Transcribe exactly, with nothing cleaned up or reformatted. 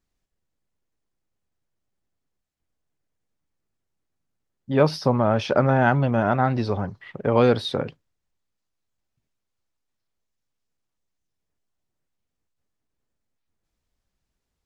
يا اسطى مش انا يا عم، ما انا عندي زهايمر. غير السؤال.